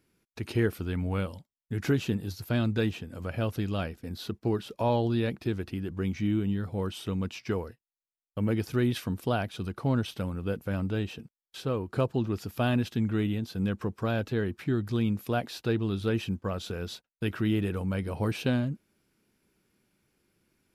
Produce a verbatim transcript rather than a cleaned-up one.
to care for them well. Nutrition is the foundation of a healthy life and supports all the activity that brings you and your horse so much joy. omega threes from flax are the cornerstone of that foundation. So, coupled with the finest ingredients and their proprietary Pure Glean flax stabilization process, they created Omega Horseshine,